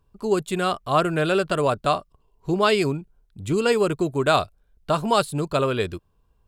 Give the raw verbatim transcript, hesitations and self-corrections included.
కు వచ్చిన ఆరు నెలల తరువాత హుమాయూన్ జూలై వరకు కూడా తహమాస్ప్ను కలవలేదు.